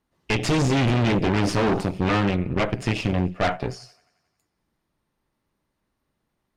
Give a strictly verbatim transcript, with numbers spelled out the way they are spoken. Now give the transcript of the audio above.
It is usually the result of learning, repetition and practice.